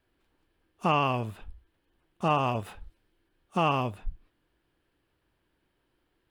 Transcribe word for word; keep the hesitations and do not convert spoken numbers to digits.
of, of, of.